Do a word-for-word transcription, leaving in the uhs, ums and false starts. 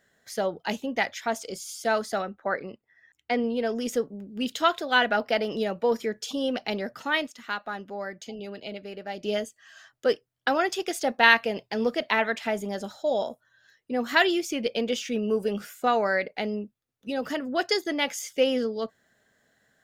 So I think that trust is so, so important. And, you know, Lisa, we've talked a lot about getting, you know, both your team and your clients to hop on board to new and innovative ideas. But I want to take a step back and, and look at advertising as a whole. You know, how do you see the industry moving forward? And, you know, kind of what does the next phase look like?